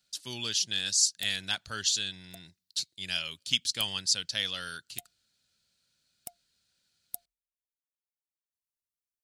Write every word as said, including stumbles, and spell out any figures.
it's foolishness, and that person, you know, keeps going, so Taylor kicks